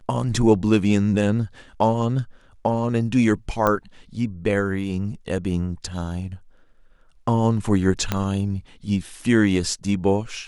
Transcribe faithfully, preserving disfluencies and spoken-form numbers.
On to oblivion then, on, on, and do your part, ye burying, ebbing tide. On for your time, ye furious debauch.